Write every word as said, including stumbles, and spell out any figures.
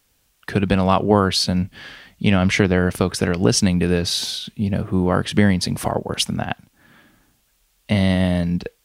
could have been a lot worse. And, you know, I'm sure there are folks that are listening to this, you know, who are experiencing far worse than that. And